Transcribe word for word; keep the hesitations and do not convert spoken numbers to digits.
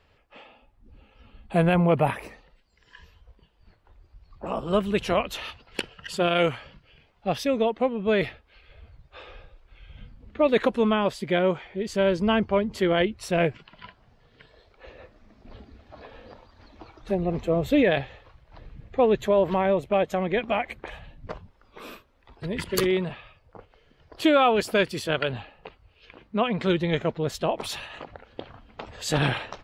and then we're back. Oh, lovely trot. So I've still got probably probably a couple of miles to go. It says nine point two eight, so ten, eleven, twelve, so yeah, probably twelve miles by the time I get back. And it's been two hours thirty-seven, not including a couple of stops. So